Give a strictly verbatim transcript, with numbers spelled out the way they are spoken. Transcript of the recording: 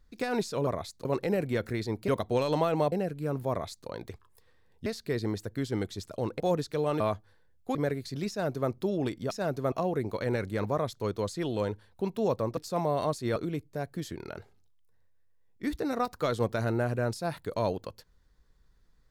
Käynnissä oleva varastoivan energiakriisin joka puolella maailmaa energian varastointi. Keskeisimmistä kysymyksistä on pohdiskellaan kuin esimerkiksi lisääntyvän tuuli- ja lisääntyvän aurinkoenergian varastoitua silloin, kun tuotanto samaa asiaa ylittää kysynnän. Yhtenä ratkaisuna tähän nähdään sähköautot.